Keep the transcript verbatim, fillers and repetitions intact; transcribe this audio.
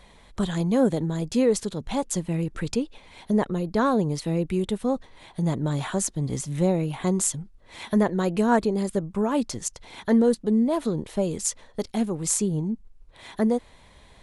But I know that my dearest little pets are very pretty, and that my darling is very beautiful, and that my husband is very handsome, and that my guardian has the brightest and most benevolent face that ever was seen, and that